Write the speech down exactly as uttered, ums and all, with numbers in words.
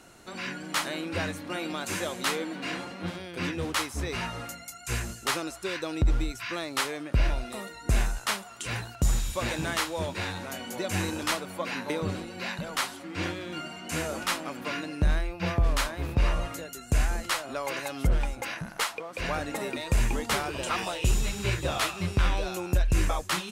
I ain't even gotta explain myself, you hear me? Cause you know what they say. What's understood don't need to be explained, you hear me? Come on, nigga. Fucking Nightwalk, definitely in the motherfucking building. Mm, I'm from the Nightwalk, Lord have mercy. Why did they break all that? I'm a ignorant nigga, I don't know nothing about weed.